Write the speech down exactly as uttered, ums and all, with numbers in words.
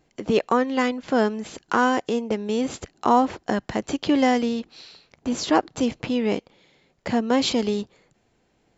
the online firms are in the midst of a particularly disruptive period commercially.